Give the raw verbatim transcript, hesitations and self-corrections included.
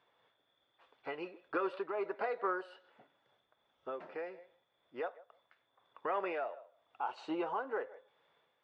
And he goes to grade the papers. Okay. Yep. Romeo, I see a hundred.